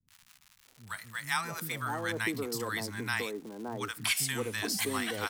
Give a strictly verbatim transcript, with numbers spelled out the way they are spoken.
Right, right. Aly Lefevre, who read nineteen Stories in a Night, would have consumed this like a